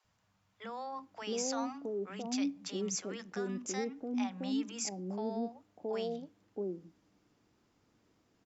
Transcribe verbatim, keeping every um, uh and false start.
Lo Kway-song, Richard James Wilkinson, and Mavis Khoo Oei.